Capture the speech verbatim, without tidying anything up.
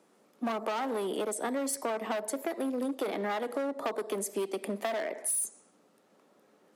More broadly, it has underscored how differently Lincoln and radical Republicans viewed the Confederates.